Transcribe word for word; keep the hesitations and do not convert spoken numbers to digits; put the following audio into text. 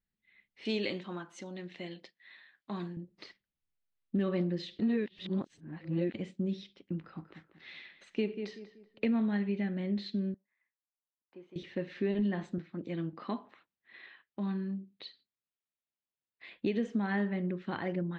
viel Information im Feld. Und nur wenn du es spürst, ist nicht im Kopf. Es gibt immer mal wieder Menschen, die sich verführen lassen von ihrem Kopf. Und jedes Mal, wenn du verallgemeinerst,